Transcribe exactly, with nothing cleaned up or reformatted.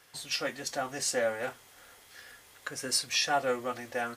Concentrate just down this area because there's some shadow running down